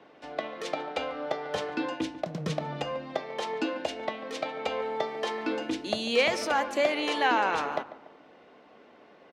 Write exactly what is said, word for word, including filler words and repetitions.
Yesu aterila.